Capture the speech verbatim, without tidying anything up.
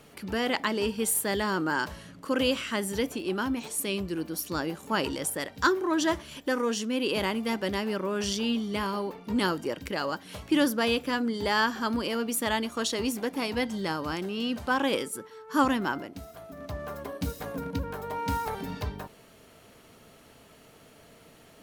ئەکبەر عەلەیهی السەلامە کوڕی حەزرەتی ئیمامی حسەین درود و سڵاوی خوای لەسەر. ئەم ڕۆژە لە ڕۆژمێری ئێرانیدا بە ناوی ڕۆژی لاو ناو دێڕکراوە. پیرۆزباییەکەم لە هەموو ئێوە بیسەرانی خۆشەویست بە تایبەت لاوانی بەڕێز هاوڕێمان بن.